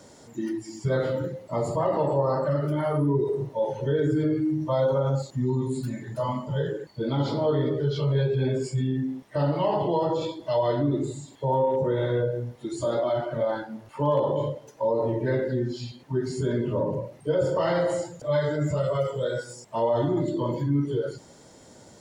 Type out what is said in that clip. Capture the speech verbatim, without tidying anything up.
is separate. As part of our cardinal rule of raising vibrant youth in the country, the National Orientation Agency cannot watch our youth fall prey to cybercrime, fraud, or the get-rich-quick syndrome. Despite rising cyber threats, our youth continue to